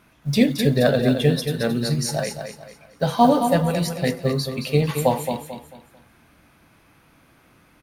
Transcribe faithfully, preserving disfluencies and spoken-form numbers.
Due to their allegiance to the losing side, the Howard family's titles became forfeit.